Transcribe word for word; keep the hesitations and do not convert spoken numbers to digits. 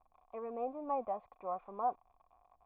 It remained in my desk drawer for months.